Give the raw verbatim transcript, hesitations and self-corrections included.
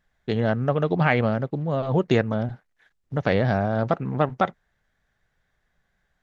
kiểu như là nó nó cũng hay mà nó cũng ờ, hút tiền mà, nó phải hả vắt vắt vắt